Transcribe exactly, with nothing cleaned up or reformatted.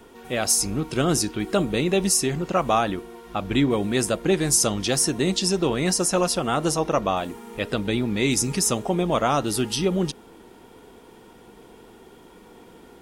É assim no trânsito e também deve ser no trabalho. Abril é o mês da prevenção de acidentes e doenças relacionadas ao trabalho. É também o mês em que são comemorados o Dia Mundial